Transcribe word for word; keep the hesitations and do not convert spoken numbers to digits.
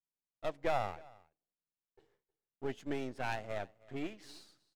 of God, which means I have peace